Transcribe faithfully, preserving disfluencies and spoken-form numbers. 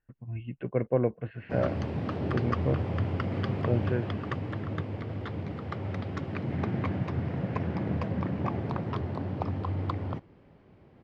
y tu cuerpo lo procesa pues mejor. Entonces,